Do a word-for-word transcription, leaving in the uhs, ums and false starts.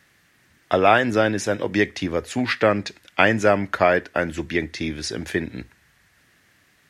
Alleinsein ist ein objektiver Zustand, Einsamkeit ein subjektives Empfinden.